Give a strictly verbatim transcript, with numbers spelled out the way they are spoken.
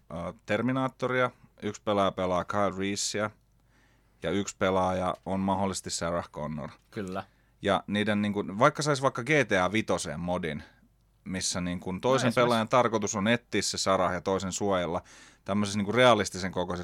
uh, Terminaattoria, yksi pelaaja pelaa Kyle Reeseä ja yksi pelaaja on mahdollisesti Sarah Connor. Kyllä. Ja niiden, niin kuin, vaikka saisi vaikka G T A viisi modin, missä niin kuin toisen no, pelaajan tarkoitus on etsiä se Sarah ja toisen suojella, tämmöisessä niin kuin realistisen kokoisessa